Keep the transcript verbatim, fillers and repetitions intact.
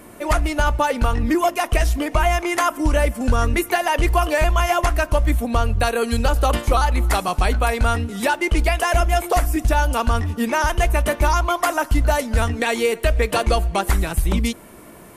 What me na pay man, me waga cash me buy me na furai fumang. Me stella me kwange maya waka copy fumang. Daro you na stop try if kaba pay pay man. Ya bi begin daro me stop si changa man. Ina next at kama malaki da yang. Me aye te pega dof basinya sibi.